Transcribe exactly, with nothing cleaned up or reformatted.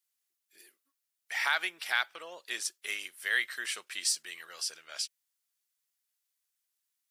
having capital is a very crucial piece of being a real estate investor.